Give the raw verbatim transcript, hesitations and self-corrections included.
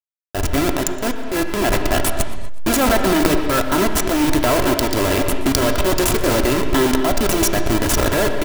These are recommended for unexplained developmental delay, intellectual disability, and autism spectrum disorder.